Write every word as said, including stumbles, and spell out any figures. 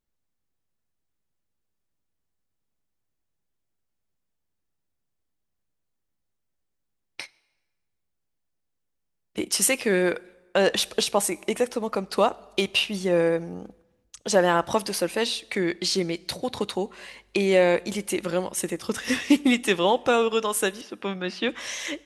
Et tu sais que euh, je, je pensais exactement comme toi. Et puis, euh, j'avais un prof de solfège que j'aimais trop, trop, trop. Et euh, il était vraiment, c'était trop, très, il était vraiment pas heureux dans sa vie, ce pauvre monsieur.